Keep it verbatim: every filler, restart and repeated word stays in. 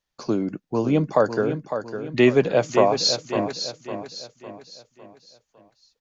include William Parker, William Parker David F. Ross, David F. Ross,